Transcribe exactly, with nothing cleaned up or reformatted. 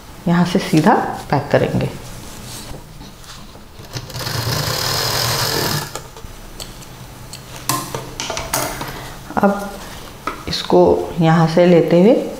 यहाँ से सीधा पैक करेंगे। अब इसको यहाँ से लेते हुए